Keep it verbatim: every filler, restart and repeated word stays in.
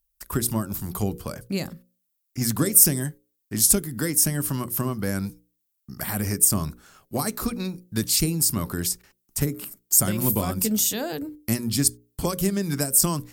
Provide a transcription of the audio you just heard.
Chris Martin from Coldplay. Yeah. He's a great singer. They just took a great singer from a, from a band, had a hit song. Why couldn't the Chainsmokers take Simon Le Bon and just plug him into that song